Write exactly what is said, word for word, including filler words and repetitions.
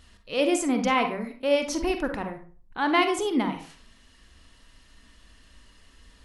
It isn't a dagger, it's a paper cutter. A magazine knife.